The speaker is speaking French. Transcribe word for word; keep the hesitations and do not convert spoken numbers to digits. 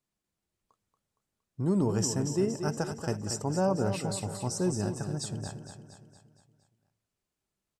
Nuno Resende interprète des standards de la chanson française et internationale.